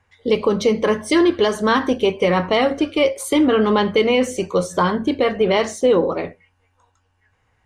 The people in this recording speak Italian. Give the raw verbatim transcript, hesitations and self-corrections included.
Le concentrazioni plasmatiche terapeutiche sembrano mantenersi costanti per diverse ore.